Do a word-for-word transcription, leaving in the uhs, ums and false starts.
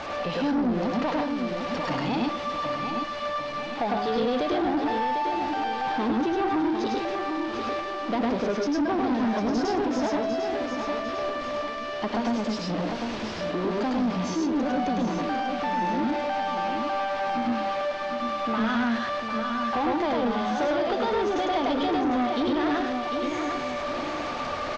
絵本の音とかね。本気で言ってるの？本気じゃ本気。だってそっちの方が面白いでしょ。私たちも動かない写真撮ってるの。まあ今回はそういうことにしてただけでもいいな。